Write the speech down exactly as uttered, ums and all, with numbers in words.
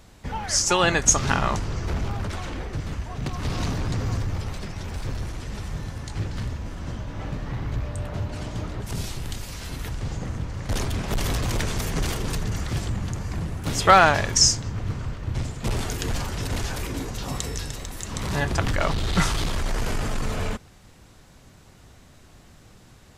Still in it somehow. Surprise! Eh, time to go.